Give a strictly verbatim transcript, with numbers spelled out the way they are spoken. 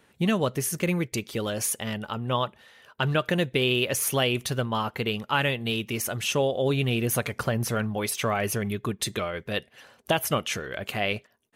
You know what? This is getting ridiculous, and I'm not I'm not going to be a slave to the marketing. I don't need this. I'm sure all you need is like a cleanser and moisturizer and you're good to go, but that's not true, okay?